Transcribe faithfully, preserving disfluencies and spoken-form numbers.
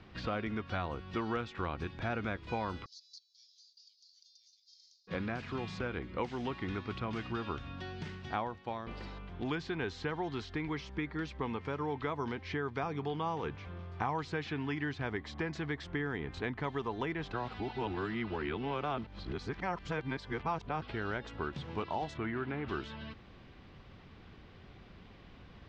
exciting the palate. The restaurant at Patamac Farm, a natural setting overlooking the Potomac River. Our farms. Listen as several distinguished speakers from the federal government share valuable knowledge. Our session leaders have extensive experience and cover the latest care experts, but also your neighbors.